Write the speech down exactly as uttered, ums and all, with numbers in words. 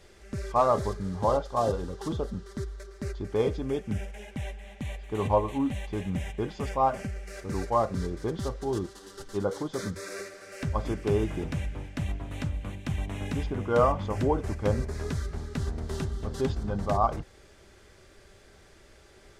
træder på den højre streg eller krydser den, tilbage til midten, skal du hoppe ud til den venstre streg, så du rører den med venstre fod eller krydser den, og tilbage igen. Det skal du gøre så hurtigt du kan, og testen den varer i